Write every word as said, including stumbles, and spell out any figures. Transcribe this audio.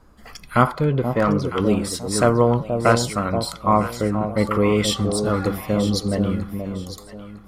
After the film's release, several restaurants offered recreations of the film's menu.